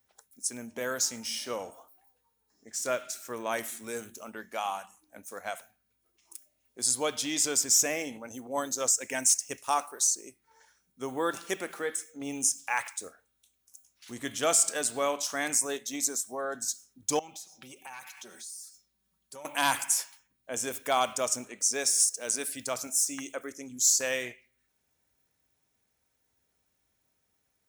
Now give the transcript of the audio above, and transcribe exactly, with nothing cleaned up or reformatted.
It's an embarrassing show, except for life lived under God and for heaven. This is what Jesus is saying when he warns us against hypocrisy. The word hypocrite means actor. We could just as well translate Jesus' words, don't be actors. Don't act as if God doesn't exist, as if he doesn't see everything you say.